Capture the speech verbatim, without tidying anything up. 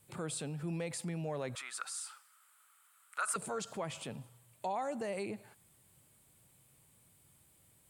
person who makes me more like Jesus? That's the first question. Are they